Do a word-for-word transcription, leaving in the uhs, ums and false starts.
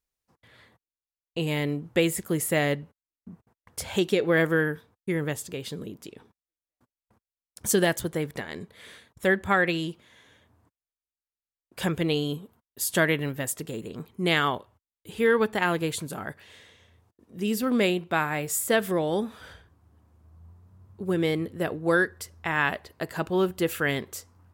and basically said, take it wherever your investigation leads you. So that's what they've done. Third party company started investigating. Now, here are what the allegations are. These were made by several women that worked at a couple of different